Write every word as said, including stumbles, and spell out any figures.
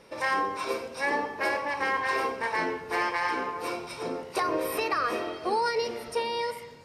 Don't sit on hornets' tails.